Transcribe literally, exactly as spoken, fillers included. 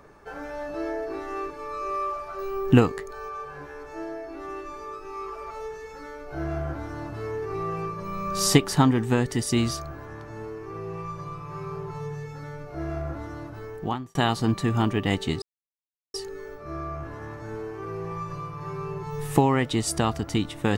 Look. six hundred vertices, one thousand two hundred edges. Four edges start at each vertex.